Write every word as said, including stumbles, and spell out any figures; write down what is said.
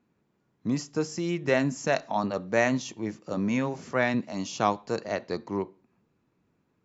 Mister Xi then sat on a bench with a male friend and shouted at the group